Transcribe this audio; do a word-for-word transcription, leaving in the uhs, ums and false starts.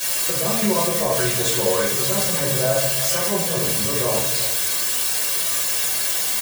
The value of the property destroyed was estimated at several millions of dollars.